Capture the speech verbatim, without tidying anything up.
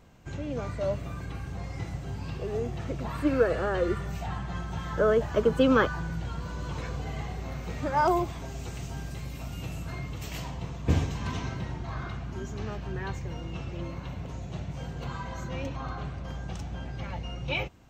See myself. I can see my eyes. Really? I can see my... No. This is not the mask I'm looking at. See?